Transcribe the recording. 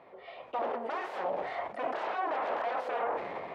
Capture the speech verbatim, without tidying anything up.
In addition, the government also